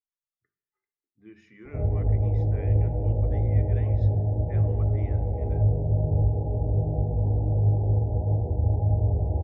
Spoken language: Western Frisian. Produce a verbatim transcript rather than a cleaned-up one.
De sjuerer makke ynstellingen op de eargrins en om it ear hinne.